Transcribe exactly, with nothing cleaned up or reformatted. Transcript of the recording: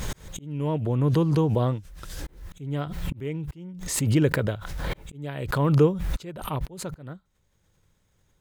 ᱤᱧ ᱱᱚᱶᱟ ᱵᱚᱱᱚᱫᱚᱞ ᱫᱚ ᱵᱟᱝ ᱾ ᱤᱧᱟᱜ ᱵᱮᱝᱠ ᱤᱧ ᱥᱤᱜᱤᱞ ᱟᱠᱟᱫᱟ ᱾ ᱤᱧᱟᱜ ᱮᱠᱟᱣᱩᱱᱴ ᱫᱚ ᱪᱮᱫ ᱟᱯᱳᱥ ᱟᱠᱟᱱᱟ ?